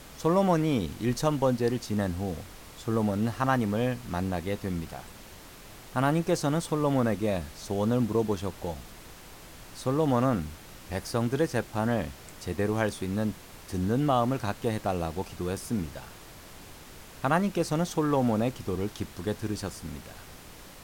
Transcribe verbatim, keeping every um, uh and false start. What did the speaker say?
솔로몬이 일천 번제를 지낸 후 솔로몬은 하나님을 만나게 됩니다. 하나님께서는 솔로몬에게 소원을 물어보셨고 솔로몬은 백성들의 재판을 제대로 할 수 있는 듣는 마음을 갖게 해달라고 기도했습니다. 하나님께서는 솔로몬의 기도를 기쁘게 들으셨습니다.